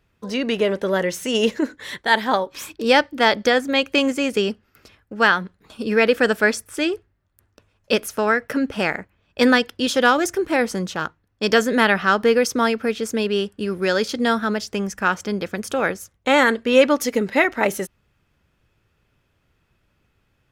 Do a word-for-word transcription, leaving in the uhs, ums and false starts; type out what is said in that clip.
Do begin with the letter C. That helps. Yep, that does make things easy. Well, you ready for the first C? It's for compare. And like, you should always comparison shop. It doesn't matter how big or small your purchase may be, you really should know how much things cost in different stores. And be able to compare prices.